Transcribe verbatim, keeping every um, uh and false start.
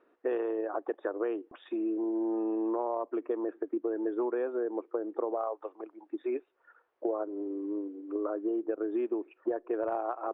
eh, aquest servei. Si no apliquem aquest tipus de mesures, ens eh, podem trobar el dos mil vint-i-sis, quan la llei de residus ja quedarà